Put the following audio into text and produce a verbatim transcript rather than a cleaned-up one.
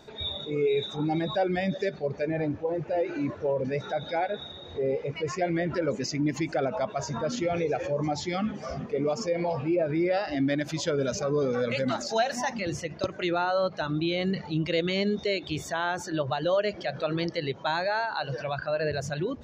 eh, fundamentalmente por tener en cuenta y por destacar eh, especialmente lo que significa la capacitación y la formación, que lo hacemos día a día en beneficio de la salud de los demás. ¿Esto fuerza que el sector privado también incremente quizás los valores que actualmente le paga a los trabajadores de la salud?